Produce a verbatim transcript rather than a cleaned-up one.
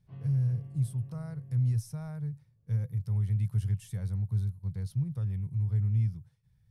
uh, insultar, ameaçar. Uh, então hoje em dia com as redes sociais é uma coisa que acontece muito. Olha, no, no Reino Unido